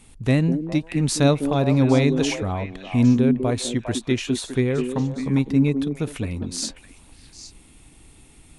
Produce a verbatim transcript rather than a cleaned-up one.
Then Dick himself hiding away the shroud, hindered by superstitious fear from committing it to the flames.